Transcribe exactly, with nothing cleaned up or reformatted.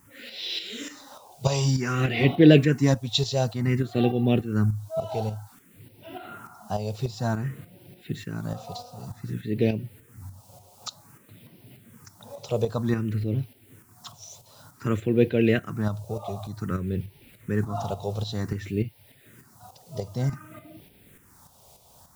भाई यार हेड पे लग जाती है पीछे से आके, नहीं तो सालों को मार देता हम अकेले। आएगा फिर से आ रहा है, फिर से आ रहा है, फिर से फिर से गया हम। थोड़ा बैकअप लिया हम, थोड़ा थोड़ा फुल बैक कर लिया अपने आप को, क्योंकि थोड़ा मैं मेरे को थोड़ा कवर चाहिए था, इसलिए देखते हैं।